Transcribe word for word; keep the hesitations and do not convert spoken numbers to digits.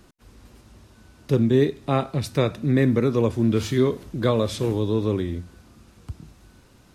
També ha estat membre de la Fundació Gala-Salvador Dalí.